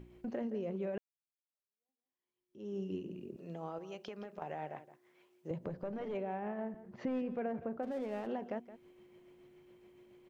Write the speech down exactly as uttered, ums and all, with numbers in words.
tres días yo y no había quien me parara. Después cuando llegaba, sí, pero después cuando llegaba a la casa,